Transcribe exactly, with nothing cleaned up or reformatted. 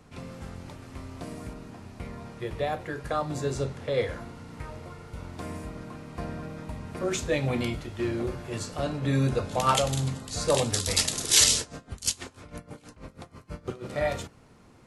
The adapter comes as a pair. First thing we need to do is undo the bottom cylinder band. Attach